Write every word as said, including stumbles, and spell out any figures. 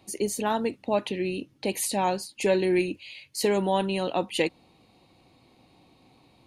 Islamic pottery, textiles, jewelry, ceremonial objects.